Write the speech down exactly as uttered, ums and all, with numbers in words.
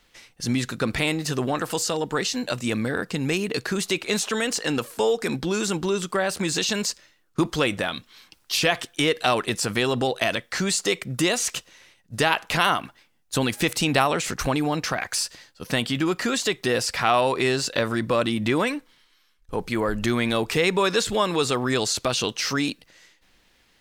As a musical companion to the wonderful celebration of the American-made acoustic instruments and the folk and blues and bluegrass musicians who played them. Check it out. It's available at acoustic disc dot com. It's only fifteen dollars for twenty-one tracks. So thank you to Acoustic Disc. How is everybody doing? Hope you are doing okay. Boy, this one was a real special treat.